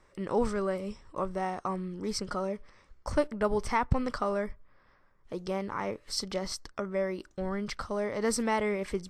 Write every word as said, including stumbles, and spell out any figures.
an overlay of that um recent color, click double tap on the color. Again, I suggest a very orange color. It doesn't matter if it's